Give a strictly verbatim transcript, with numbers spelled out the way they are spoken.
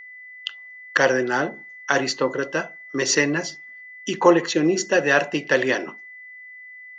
Cardenal, aristócrata, mecenas y coleccionista de arte italiano.